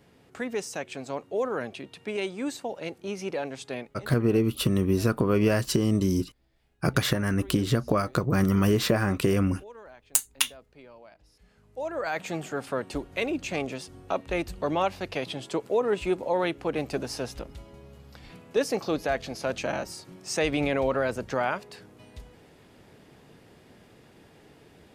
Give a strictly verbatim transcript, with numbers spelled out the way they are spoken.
previous sections on order entry to be a useful and easy to understand. Akabere bikino biza kuba byakendire akashanana kija kwaka bwanyuma yeshahanke yemwe. Order actions refer to any changes, updates, or modifications to orders you've already put into the system. This includes actions such as saving an order as a draft,